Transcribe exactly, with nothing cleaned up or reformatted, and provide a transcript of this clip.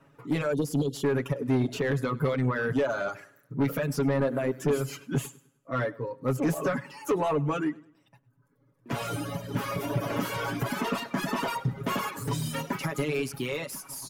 You know, just to make sure the the chairs don't go anywhere. Yeah. We fence them in at night, too. All right, cool. Let's get started. It's a lot of money. Today's guests.